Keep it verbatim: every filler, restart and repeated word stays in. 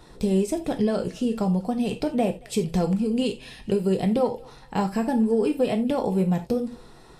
Thế rất thuận lợi khi có mối quan hệ tốt đẹp, truyền thống hữu nghị đối với Ấn Độ, à, khá gần gũi với Ấn Độ về mặt tôn